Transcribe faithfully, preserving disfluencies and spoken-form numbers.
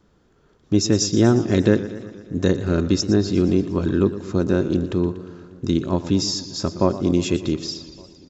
Missus Yang added that her business unit will look further into the office's support initiatives.